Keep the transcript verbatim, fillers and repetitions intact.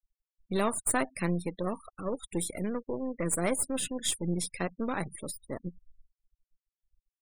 Die Laufzeit kann jedoch auch durch Änderungen der seismischen Geschwindigkeiten beeinflusst werden.